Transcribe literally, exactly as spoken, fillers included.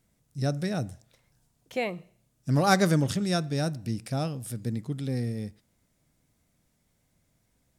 יד ביד. כן. הם, אגב, הם הולכים ליד ביד בעיקר, ובניגוד ל...